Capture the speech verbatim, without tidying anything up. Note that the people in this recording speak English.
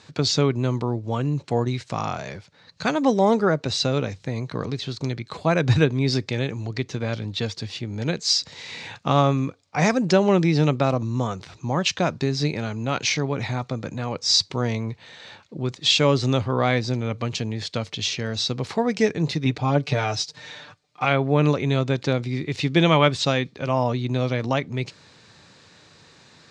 Episode number one forty-five. Kind of a longer episode, I think, or at least there's going to be quite a bit of music in it, and we'll get to that in just a few minutes. Um, I haven't done one of these in about a month. March got busy, and I'm not sure what happened, but now it's spring with shows on the horizon and a bunch of new stuff to share. So before we get into the podcast, I want to let you know that uh, if, you, if you've been to my website at all, you know that I like making